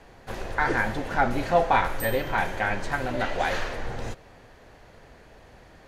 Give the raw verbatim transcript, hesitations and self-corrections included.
อาหารทุกคำที่เข้าปากจะได้ผ่านการชั่งน้ำหนักไว้